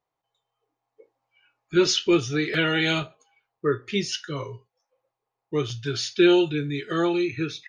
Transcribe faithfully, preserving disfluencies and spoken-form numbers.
This was the area where pisco was distilled in the early history.